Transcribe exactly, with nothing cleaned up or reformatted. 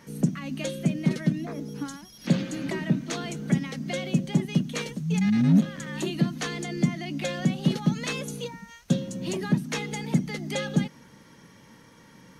I guess they never miss, huh? You got a boyfriend, I bet he does he kiss ya? He gon' find another girl and he won't miss ya. He gon'